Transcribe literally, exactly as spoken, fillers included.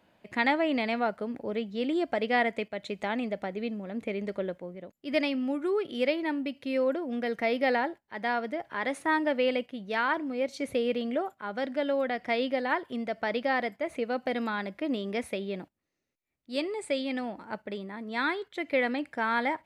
கனவை நினைவாக்கும் ஒரு எளிய பரிகாரத்தை பற்றித்தான் இந்த பதிவின் மூலம் தெரிந்து கொள்ளப் போகிறோம். இதனை முழு இறை நம்பிக்கையோடு உங்கள் கைகளால், அதாவது அரசாங்க வேலைக்கு யார் முயற்சி செய்கிறீங்களோ அவர்களோட கைகளால் இந்த பரிகாரத்தை சிவபெருமானுக்கு நீங்கள் செய்யணும். என்ன செய்யணும் அப்படின்னா, ஞாயிற்றுக்கிழமை காலை